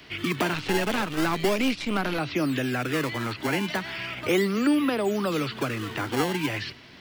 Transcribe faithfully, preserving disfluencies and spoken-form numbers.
Y para celebrar la buenísima relación del larguero con los cuarenta, el número uno de los cuarenta, Gloria Estefan,